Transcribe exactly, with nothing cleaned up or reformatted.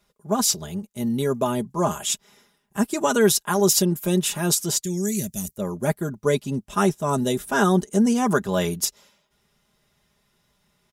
rustling in nearby brush. AccuWeather's Allison Finch has the story about the record-breaking python they found in the Everglades.